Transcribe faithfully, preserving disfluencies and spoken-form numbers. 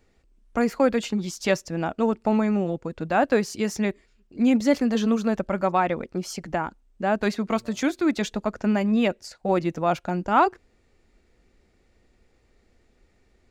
происходит очень естественно. Ну вот по моему опыту, да, то есть если... Не обязательно даже нужно это проговаривать, не всегда, да, то есть вы просто чувствуете, что как-то на нет сходит ваш контакт,